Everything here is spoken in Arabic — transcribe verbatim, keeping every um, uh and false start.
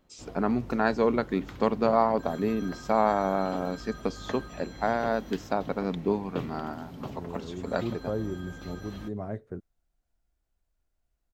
انا ممكن عايز اقول لك الفطار ده اقعد عليه من الساعة ستة الصبح لحد الساعة تلاتة الظهر، ما ما و- افكرش في والفول الاكل ده. طيب مش موجود ليه معاك في ال...